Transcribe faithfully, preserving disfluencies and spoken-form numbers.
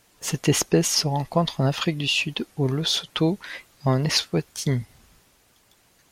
Cette espèce se rencontre en Afrique du Sud, au Lesotho et en Eswatini.